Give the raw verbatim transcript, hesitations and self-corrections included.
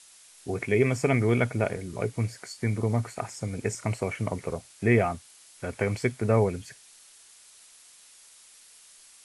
وتلاقيه مثلا بيقول لك لا الايفون ستاشر برو ماكس احسن من الاس خمسة وعشرين الترا. ليه يا عم؟ ده انت مسكت ده ولا مسكت؟